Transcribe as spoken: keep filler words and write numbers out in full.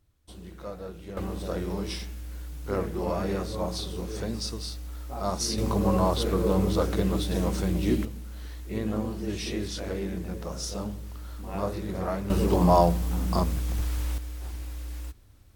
De cada dia nos dai hoje, perdoai as nossas ofensas, assim como nós perdoamos a quem nos tem ofendido, e não nos deixeis cair em tentação, mas livrai-nos do mal. Amém.